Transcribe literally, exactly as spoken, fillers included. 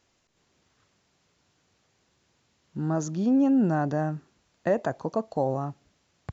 мозги не надо это coca cola